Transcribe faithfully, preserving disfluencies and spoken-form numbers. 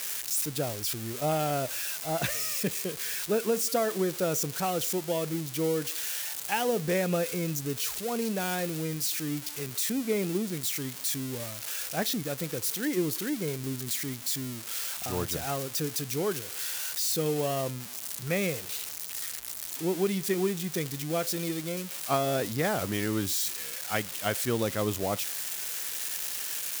It's the Jollies from you. Uh, uh, let, let's start with uh, some college football news, George. Alabama ends the twenty-nine win streak and two-game losing streak to uh, actually I think that's three. It was three-game losing streak to uh, Georgia. To, to, to Georgia. So um, man, what, what do you think? What did you think? Did you watch any of the game? Uh, yeah, I mean it was. I I feel like I was watching.